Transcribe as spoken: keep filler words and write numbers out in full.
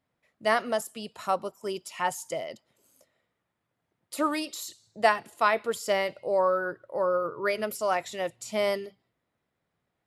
That must be publicly tested. To reach that five percent or or random selection of ten